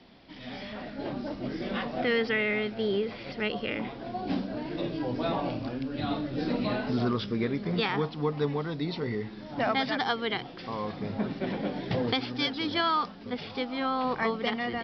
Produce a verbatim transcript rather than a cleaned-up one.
Those are these right here. Those little spaghetti things? Yeah. What's, what, then what are these right here? The Those are the Oviducts. Oh, okay. Vestibular, vestibular Oviducts.